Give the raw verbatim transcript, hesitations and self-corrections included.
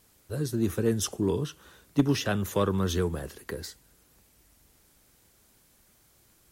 de diferents colors dibuixant formes geomètriques.